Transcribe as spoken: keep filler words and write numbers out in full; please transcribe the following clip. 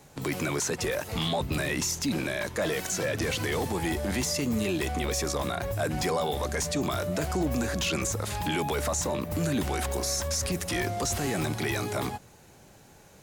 Быть на высоте. Модная и стильная коллекция одежды и обуви весенне-летнего сезона. От делового костюма до клубных джинсов. Любой фасон на любой вкус. Скидки постоянным клиентам.